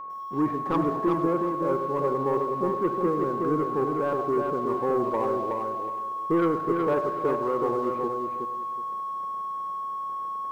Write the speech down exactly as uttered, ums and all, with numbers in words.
We should come to see this as one of the most interesting and beautiful chapters in the whole Bible. Here is the text of Revelation.